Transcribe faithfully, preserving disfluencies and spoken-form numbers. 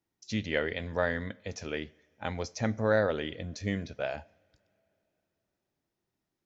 studio in Rome, Italy, and was temporarily entombed there.